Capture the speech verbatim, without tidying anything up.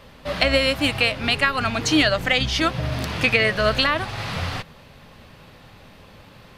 He de decir que me cago no monchiño do Freixo, que quede todo claro.